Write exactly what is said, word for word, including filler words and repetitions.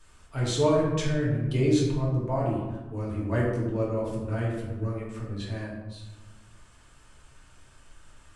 I saw him turn and gaze upon the body while he wiped the blood off the knife and wrung it from his hands.